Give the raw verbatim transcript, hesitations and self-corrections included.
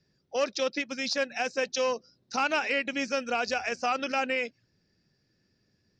और चौथी position SHO थाना ए डिवीजन राजा एहसानुल्लाह ने।